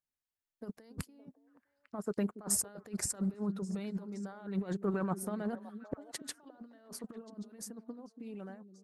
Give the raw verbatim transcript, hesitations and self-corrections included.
Eu tenho que, nossa, eu tenho que passar, eu tenho que saber muito bem, dominar a linguagem de programação, né? Como eu tinha te falado, né? Eu sou programador e ensino para o meu filho, né?